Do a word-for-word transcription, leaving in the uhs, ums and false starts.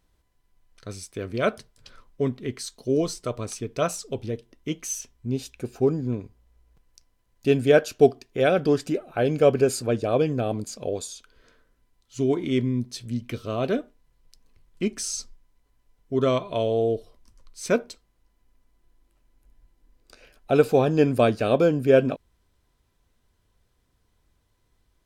Das ist der Wert. Und x groß, da passiert das, Objekt x nicht gefunden. Den Wert spuckt R durch die Eingabe des Variablen-Namens aus. So eben wie gerade x oder auch z. Alle vorhandenen Variablen werden